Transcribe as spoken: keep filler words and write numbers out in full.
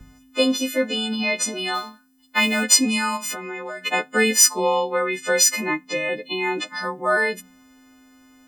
Thank you for being here, Tennille. I know Tennille from my work at Brave School, where we first connected, and her words